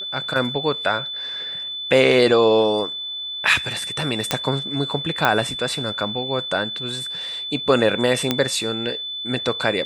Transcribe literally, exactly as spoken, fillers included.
acá en Bogotá, pero, ah, pero es que también está com- muy complicada la situación acá en Bogotá, entonces, y ponerme a esa inversión eh, me tocaría